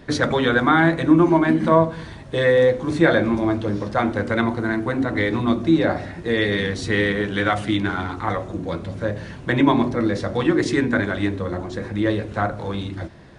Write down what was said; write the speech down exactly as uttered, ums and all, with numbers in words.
Ese apoyo además en unos momentos eh, cruciales, en unos momentos importantes. Tenemos que tener en cuenta que en unos días eh, se le da fin a, a los cupos. Entonces venimos a mostrarles ese apoyo, que sientan el aliento de la consejería y a estar hoy aquí.